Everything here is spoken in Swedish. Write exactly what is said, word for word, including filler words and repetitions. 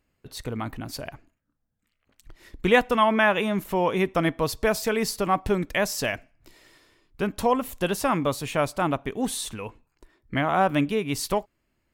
skulle man kunna säga. Biljetterna och mer info hittar ni på specialisterna punkt se. Den tolfte december så kör jag stand-up i Oslo. Men jag har även gig i Stockholm.